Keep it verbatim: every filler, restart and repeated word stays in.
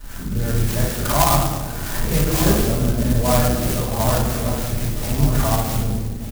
They're detecting costs in the system, and why it's so hard for us to contain costs